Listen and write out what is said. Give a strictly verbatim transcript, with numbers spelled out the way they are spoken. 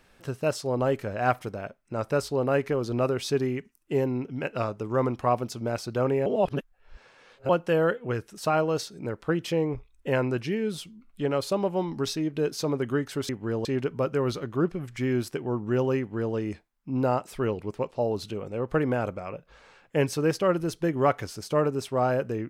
to Thessalonica after that. Now, Thessalonica was another city in uh, the Roman province of Macedonia. I went there with Silas, and they're preaching, and the Jews, you know, some of them received it, some of the Greeks received, received it, but there was a group of Jews that were really, really not thrilled with what Paul was doing. They were pretty mad about it. And so they started this big ruckus. They started this riot. They